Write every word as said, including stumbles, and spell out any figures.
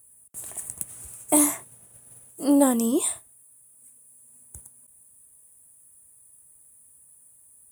Eh, Nani?